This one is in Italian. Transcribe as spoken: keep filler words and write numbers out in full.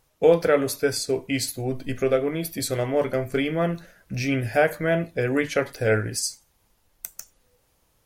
Oltre allo stesso Eastwood, i protagonisti sono Morgan Freeman, Gene Hackman e Richard Harris.